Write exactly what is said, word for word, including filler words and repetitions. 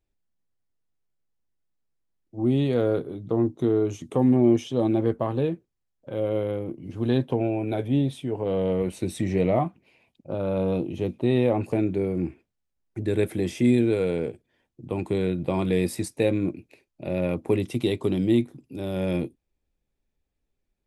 Oui, euh, donc euh, je- comme je en avais parlé, euh, je voulais ton avis sur euh, ce sujet-là. Euh, j'étais en train de, de réfléchir euh, donc euh, dans les systèmes euh, politiques et économiques. euh,